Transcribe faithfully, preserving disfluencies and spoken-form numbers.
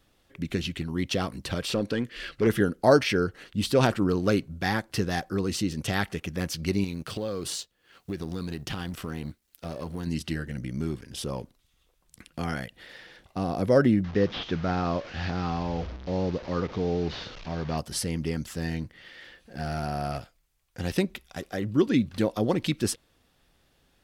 because you can reach out and touch something. But if you're an archer, you still have to relate back to that early season tactic, and that's getting in close with a limited time frame uh, of when these deer are going to be moving. So, all right. Uh, I've already bitched about how all the articles are about the same damn thing. Uh, and I think I, I really don't, I want to keep this